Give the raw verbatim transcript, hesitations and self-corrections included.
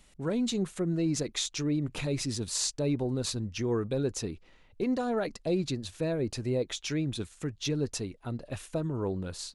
Ranging from these extreme cases of stableness and durability, indirect agents vary to the extremes of fragility and ephemeralness.